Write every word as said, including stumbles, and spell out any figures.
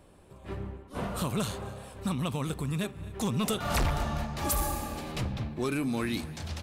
അവളാ നമ്മളെ മോളുടെ കുഞ്ഞിനെ കൊന്നത്. ഒരു മൊഴി